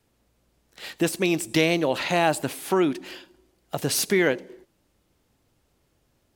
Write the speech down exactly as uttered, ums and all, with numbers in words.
This means Daniel has the fruit of the Spirit